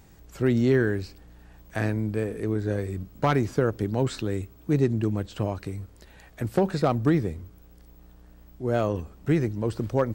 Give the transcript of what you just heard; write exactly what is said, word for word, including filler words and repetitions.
three years, and uh, it was a body therapy mostly. We didn't do much talking, and focused on breathing. Well, breathing, most important